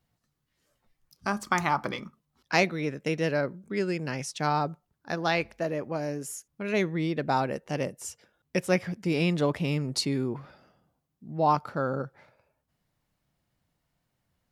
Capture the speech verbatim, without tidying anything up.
That's my happening. I agree that they did a really nice job. I like that it was, what did I read about it? That it's, it's like the angel came to walk her